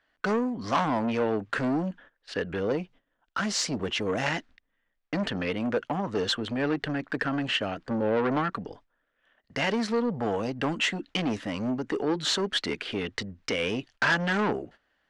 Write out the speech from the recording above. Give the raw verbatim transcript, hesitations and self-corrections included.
"Go 'long, you old coon," said Billy. "I see what you're at," intimating that all this was merely to make the coming shot the more remarkable. "Daddy's little boy don't shoot anything but the old soap stick here to-day, I know."